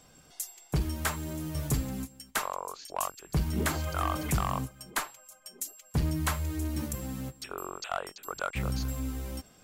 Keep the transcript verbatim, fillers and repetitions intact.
most wanted dot com. Too Tight Productions.